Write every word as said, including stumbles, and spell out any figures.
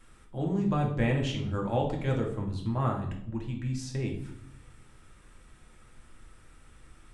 Only by banishing her altogether from his mind would he be safe.